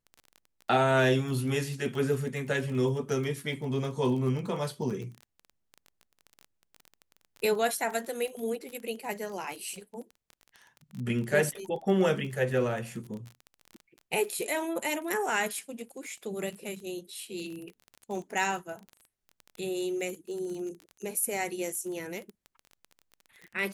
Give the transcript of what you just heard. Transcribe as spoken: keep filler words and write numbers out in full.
Aí, uns meses depois eu fui tentar de novo, eu também fiquei com dor na coluna, nunca mais pulei. Eu gostava também muito de brincar de elástico. Brincar de... Você Como é brincar de elástico? é, ti- é um- era um elástico de costura que a gente comprava em, mer- em merceariazinha, né? A